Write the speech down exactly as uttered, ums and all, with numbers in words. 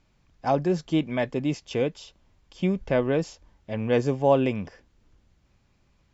Aldersgate Methodist Church Kew Terrace and Reservoir Link